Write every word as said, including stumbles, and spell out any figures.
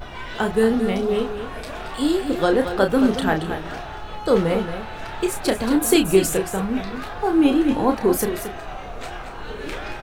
अगर मैंने एक गलत कदम उठा लिया तो मैं इस चट्टान से गिर सकता हूँ और मेरी मौत हो सकती है।